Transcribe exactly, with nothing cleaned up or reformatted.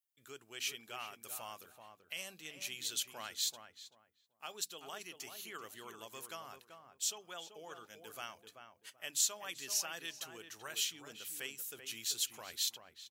good wish in God the Father and in Jesus Christ. I was delighted to hear of your love of God, so well ordered and devout, and so I decided to address you in the faith of Jesus Christ.